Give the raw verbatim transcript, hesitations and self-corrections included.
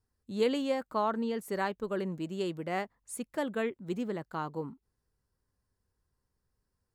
எளிய கார்னியல் சிராய்ப்புகளின் விதியை விட சிக்கல்கள் விதிவிலக்காகும்.